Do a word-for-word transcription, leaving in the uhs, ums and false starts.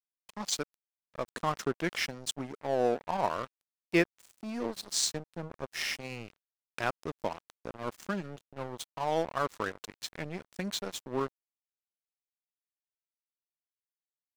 gossip of contradictions we all are, it feels a symptom of shame at the thought that our friend knows all our frailties and yet thinks us worth